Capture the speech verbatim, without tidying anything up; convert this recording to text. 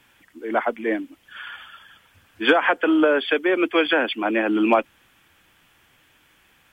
الى حد الان. جا حتى الشباب ما توجهش معناها للمات